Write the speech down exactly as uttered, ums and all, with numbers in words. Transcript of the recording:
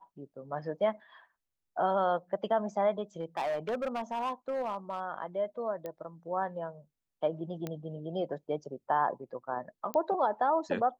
gitu. Maksudnya, eee, ketika misalnya dia cerita ya, dia bermasalah tuh sama ada tuh ada perempuan yang kayak gini gini gini gini, terus dia cerita gitu kan. Aku tuh nggak tahu Ya. sebab